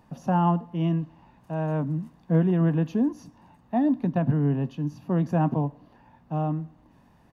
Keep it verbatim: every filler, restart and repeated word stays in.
found in um, earlier religions and contemporary religions. For example, um,